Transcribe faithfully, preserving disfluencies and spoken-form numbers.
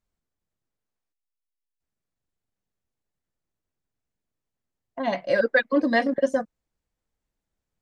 É, eu pergunto mesmo para